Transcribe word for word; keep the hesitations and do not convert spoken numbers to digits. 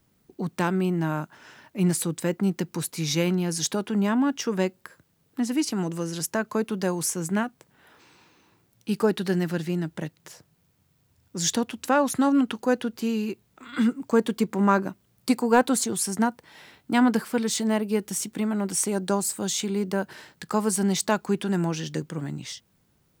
оттам и на, и на съответните постижения, защото няма човек, независимо от възрастта, който да е осъзнат и който да не върви напред. Защото това е основното, което ти, което ти помага. Ти, когато си осъзнат, няма да хвърляш енергията си, примерно да се ядосваш или да такова за неща, които не можеш да промениш.